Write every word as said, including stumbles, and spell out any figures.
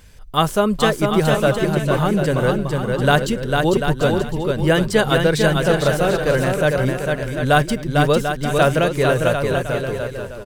आसामच्या इतिहासातील महान जनरल लाचित बोरफुकन यांच्या आदर्शांचा प्रसार करण्यासाठी लाचित दिवस साजरा केला जातो.